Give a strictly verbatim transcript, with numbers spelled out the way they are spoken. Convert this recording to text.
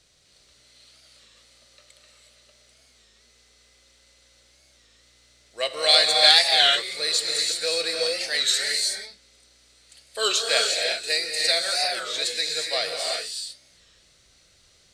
Rubberized back and replacement stability when tracing. First step, maintain center of existing device.